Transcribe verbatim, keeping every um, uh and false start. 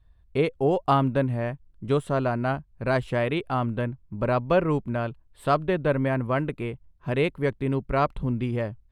ਇਹ ਉਹ ਆਮਦਨ ਹੈ ਜੋ ਸਾਲਾਨਾ ਰਾਸ਼ਅਰੀ ਆਮਦਨ ਬਰਾਬਰ ਰੂਪ ਨਾਲ ਸਭ ਦੇ ਦਰਮਿਆਨ ਵੰਡ ਕੇ ਹਰੇਕ ਵਿਅਕਤੀ ਨੂੰ ਪ੍ਰਾਪਤ ਹੁੰਦੀ ਹੈ।